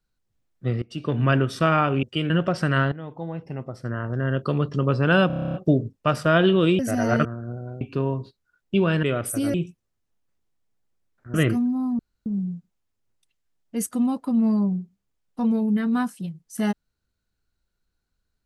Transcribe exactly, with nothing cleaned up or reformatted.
Desde chicos malos hábitos, que no, no pasa nada, no, como esto no pasa nada, no, no, como esto no pasa nada, pum, pasa algo y O te sea, agarran hábitos, y bueno, te vas a sacar. sí, Y, es bueno, como, es como, como, como una mafia. O sea,